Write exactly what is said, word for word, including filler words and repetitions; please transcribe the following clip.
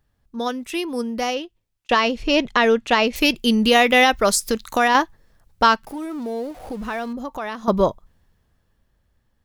মন্ত্ৰী মুণ্ডাই ট্ৰাইফেড আৰু ট্ৰাইফেড ইণ্ডিয়াৰ দ্বাৰা প্ৰস্তুত কৰা পাকুৰ মৌও শুভাৰম্ভ কৰা হ'ব।